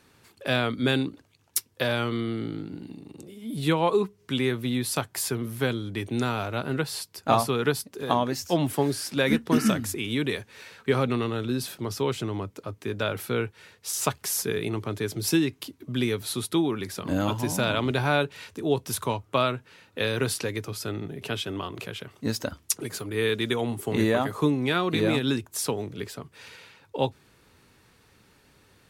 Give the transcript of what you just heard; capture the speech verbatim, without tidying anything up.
Eh, men eh, jag upplever ju saxen väldigt nära en röst. Ja. Alltså röst, eh, ja, omfångsläget på en sax är ju det. Jag hörde någon analys för massagen om att, att det är därför sax eh, inom parentes musik blev så stor liksom. Att det är så här, ja men det här det återskapar eh, röstläget hos en kanske en man kanske. Just det. Liksom det är det, är det omfånget ja. man kan sjunga och det är ja. mer likt sång liksom. Och